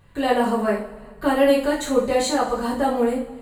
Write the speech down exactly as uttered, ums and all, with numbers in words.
आपल्याला हवंय, कारण एका छोट्याशा अपघातामुळे